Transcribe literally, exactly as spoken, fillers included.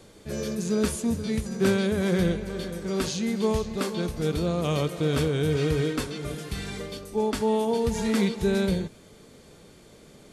Zle sudbine kroz život me prate, pomozite.